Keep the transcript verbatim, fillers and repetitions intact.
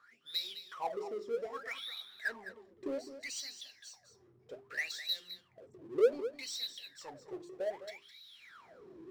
made promises with Abraham and to his descendants, to bless them with many descendants and prosperity.